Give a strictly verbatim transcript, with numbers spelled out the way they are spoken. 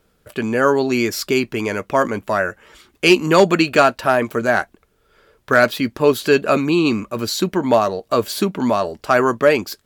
after narrowly escaping an apartment fire. Ain't nobody got time for that. Perhaps you posted a meme of a supermodel, of supermodel Tyra Banks